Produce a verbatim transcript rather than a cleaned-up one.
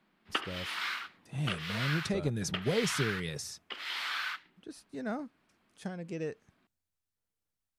stuff. Dang, man, you're taking but, this way serious. Just, you know, trying to get it